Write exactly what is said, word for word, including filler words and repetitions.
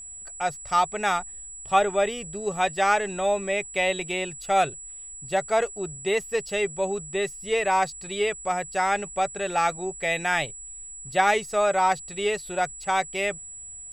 स्थापना फरवरी दू हजार नओमे कयल गेल छल, जकर उद्देश्य छै बहुउद्देशीय राष्ट्रीय पहचान पत्र लागू कयनाय, जाहिसँ राष्ट्रीय सुरक्षाकेँ